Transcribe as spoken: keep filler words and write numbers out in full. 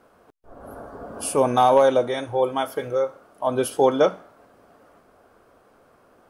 So now I'll again hold my finger on this folder